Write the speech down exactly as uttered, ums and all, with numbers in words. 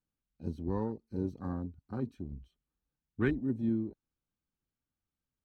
as well as on iTunes. Rate, review,